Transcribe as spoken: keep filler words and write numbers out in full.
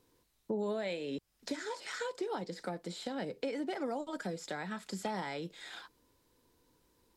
Boy, how, how do I describe this show? It is a bit of a roller coaster, I have to say.